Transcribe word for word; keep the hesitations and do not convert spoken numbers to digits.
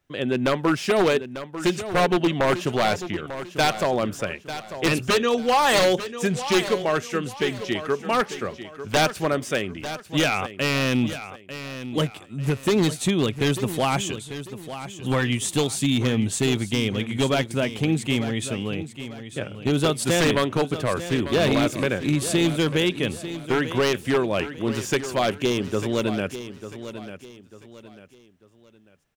And the numbers show it numbers since show probably it. March of last year. March That's last all I'm saying. That's all it's I'm been saying. a while been a since while Jacob Markstrom's big Jacob Markstrom. Jacob That's what I'm saying to you. Yeah, and, yeah, and like the thing is too, like there's the flashes. There's the flashes where you still see him save a game. Like you go back to that Kings game recently. Yeah, it was outstanding. The save on Kopitar too. Yeah, he, last minute. He saves their bacon. Very great if you're like wins a six five game, doesn't let in that. Doesn't let in that game. Doesn't let in that game.